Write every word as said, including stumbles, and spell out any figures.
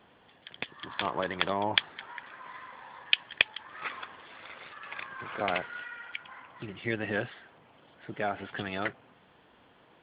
It's not lighting at all. We've got, you can hear the hiss, so gas is coming out.